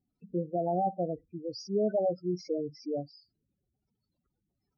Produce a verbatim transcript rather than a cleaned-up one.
des de la data d'activació de les llicències.